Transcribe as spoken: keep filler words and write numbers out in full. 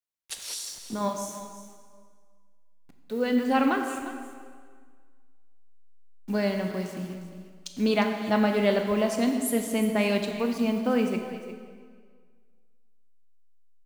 Nos. ¿Tú vendes armas? Bueno, pues sí. Mira, la mayoría de la población, sesenta y ocho por ciento dice que